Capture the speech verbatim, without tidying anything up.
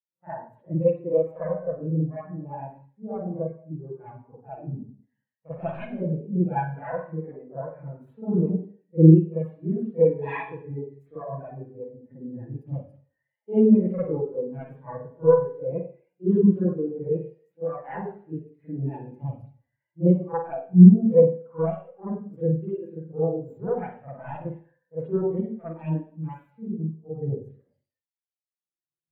has Investigator reading recognized two hundert Kilogramm Kokain. Das verhandelte illegale Ausmittel in Deutschland zunimmt, belegt das jüngste Lagebild zur organisierten Kriminalität. Innenminister Dobrindt hat es heute vorgestellt, ebenso den Bericht zur Ausflugskriminalität. Neben Kokain sind Crack und synthetische Drogen so weit verbreitet, dass Dobrindt von einem massiven Problem